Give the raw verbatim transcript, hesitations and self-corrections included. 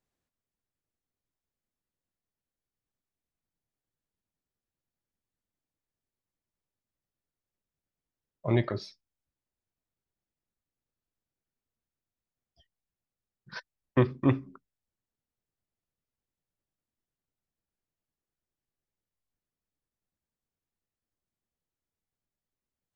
En Écosse.